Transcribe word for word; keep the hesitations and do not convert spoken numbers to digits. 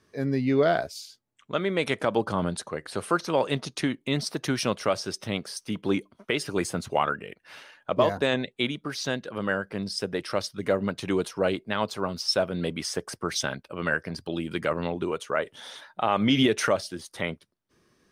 in the U S. Let me make a couple comments quick. So first of all, institu institutional trust has tanked steeply, basically since Watergate. About yeah. then, eighty percent of Americans said they trusted the government to do what's right. Now it's around seven, maybe six percent of Americans believe the government will do what's right. Uh, media trust is tanked